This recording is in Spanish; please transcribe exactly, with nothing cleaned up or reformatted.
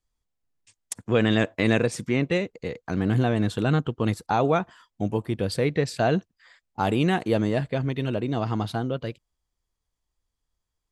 Bueno, en, la- en el recipiente, eh, al menos en la venezolana, tú pones agua, un poquito de aceite, sal, harina y a medida que vas metiendo la harina vas amasando hasta